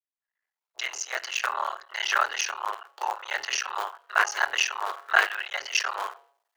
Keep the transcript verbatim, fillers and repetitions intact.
جنسیت شما، نژاد شما، قومیت شما، مذهب شما، معلولیت شما.